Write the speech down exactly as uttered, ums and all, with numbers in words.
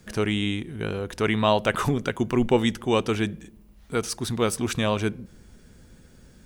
ktorý, ktorý mal takú, takú prúpovidku a to, že ja to skúsim povedať slušne, ale že